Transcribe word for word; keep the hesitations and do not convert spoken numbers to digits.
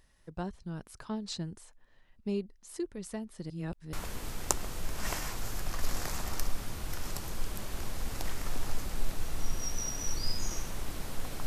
Arbuthnot's conscience made supersensitive of it.